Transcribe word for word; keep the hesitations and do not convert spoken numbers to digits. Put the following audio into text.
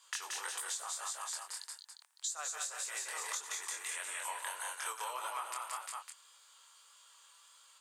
Cybersäkerhet har också blivit en del av den globala makten.